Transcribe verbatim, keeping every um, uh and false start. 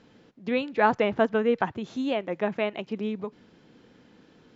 during Joel's twenty-first birthday party, he and the girlfriend actually broke